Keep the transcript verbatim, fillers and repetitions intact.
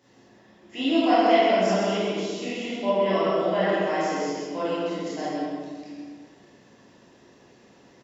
Video content consumption is hugely popular on mobile devices, according to the study.